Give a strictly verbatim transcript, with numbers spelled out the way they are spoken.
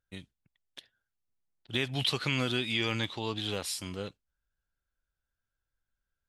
E, Red Bull takımları iyi örnek olabilir aslında.